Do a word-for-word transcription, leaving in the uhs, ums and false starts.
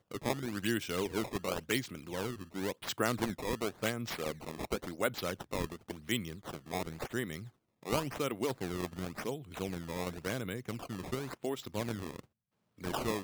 a comedy review show hosted by a basement dweller who grew up scrounging global fan subs on respective websites about the convenience of modern streaming, alongside a willfully ignorant soul whose only knowledge of anime comes from the shows forced upon him. They show